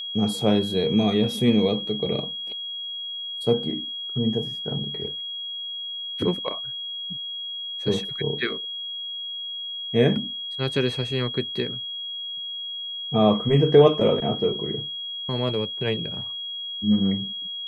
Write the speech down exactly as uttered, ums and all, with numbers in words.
なサイズで、まあ安いのがあったから、さっき組み立ててたんだけど。ソファー、写真送っそうそてよ。う。えスナチャで写真送ってよ。ああ、組み立て終わったらね、後で送るよ。あ、まだ終わってないんだ。うん。